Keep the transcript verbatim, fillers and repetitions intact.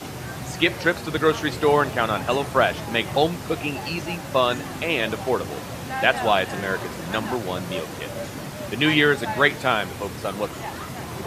Skip trips to the grocery store and count on HelloFresh to make home cooking easy, fun, and affordable. That's why it's America's number one meal kit. The new year is a great time to focus on what's